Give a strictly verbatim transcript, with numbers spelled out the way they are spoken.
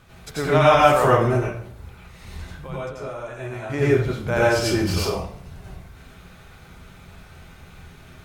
Do not for a minute. But uh, anyhow, he had just bad seed soul.